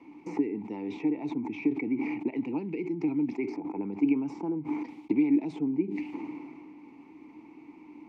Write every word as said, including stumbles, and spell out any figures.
انت شاري اسهم في الشركه دي، لا انت كمان بقيت انت كمان بتكسب. فلما تيجي مثلا تبيع الاسهم دي